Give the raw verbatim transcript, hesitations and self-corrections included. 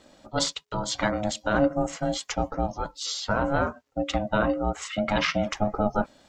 Ostausgang des Bahnhofes Tokoritz-Sava und dem Bahnhof Higashi-Tokoritz.